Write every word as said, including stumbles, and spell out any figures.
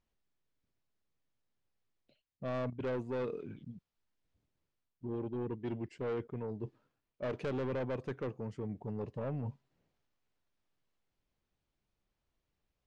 Ha, biraz da doğru doğru bir buçuğa yakın oldu. Erker'le beraber tekrar konuşalım bu konuları, tamam mı?